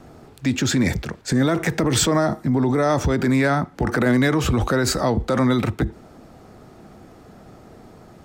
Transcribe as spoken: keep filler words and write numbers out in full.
dicho siniestro. Señalar que esta persona involucrada fue detenida por carabineros, los cuales adoptaron el respectivo